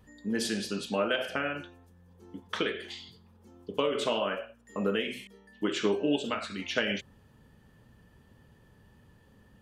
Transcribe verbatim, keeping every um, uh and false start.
in this instance my left hand, you click the bow tie underneath, which will automatically change